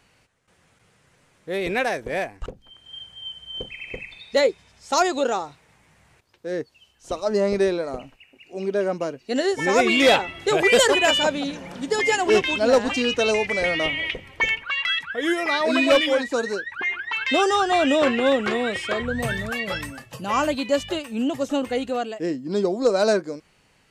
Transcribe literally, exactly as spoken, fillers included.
ஏய் என்னடா இது? டேய் சாவி குடுறா. ஏய் சாவி என்கிட்ட இல்லடா, உன்கிட்ட தான் பாரு. என்னது சாவி இல்லையா? டேய் உள்ள இருக்குடா சாவி. இத வச்சு நான் உள்ள போடு. நல்லா குச்சி தலை ஓபன் ஆயிடும்டா. ஐயோ நான் உள்ள போலீஸ் வருது. No no no no no no சொல்லுமா நோ. நாளைக்கு டெஸ்ட் இன்னும் क्वेश्चन ஒரு கைக்கு வரல. ஏய் இன்னும் எவ்வளவு வேலை இருக்கு.